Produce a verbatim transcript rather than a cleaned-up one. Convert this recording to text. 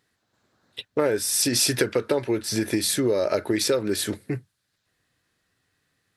Ouais, si si tu as pas de temps pour utiliser tes sous, à à quoi ils servent les sous?